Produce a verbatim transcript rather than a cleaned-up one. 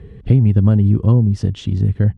"Pay me the money you owe me," said Cheesacre.